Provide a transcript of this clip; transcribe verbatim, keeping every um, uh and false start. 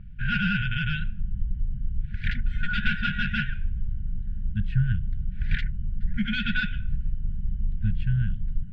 The child. The child.